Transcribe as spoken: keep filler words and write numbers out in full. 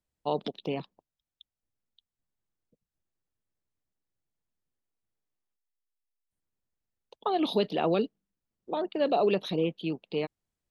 صحاب وبتاع. طبعا الاخوات الاول، بعد كده بقى اولاد خالاتي وبتاع.